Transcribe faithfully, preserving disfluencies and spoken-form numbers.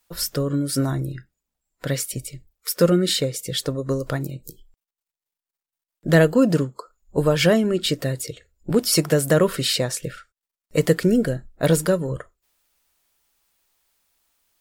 в сторону знания. Простите, в сторону счастья, чтобы было понятней. Дорогой друг, уважаемый читатель, будь всегда здоров и счастлив. Эта книга – разговор.